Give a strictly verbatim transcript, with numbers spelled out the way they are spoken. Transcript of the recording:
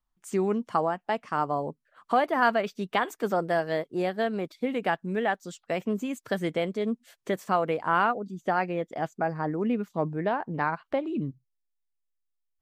powered by Carwow. Heute habe ich die ganz besondere Ehre, mit Hildegard Müller zu sprechen. Sie ist Präsidentin des V D A und ich sage jetzt erstmal Hallo, liebe Frau Müller, nach Berlin.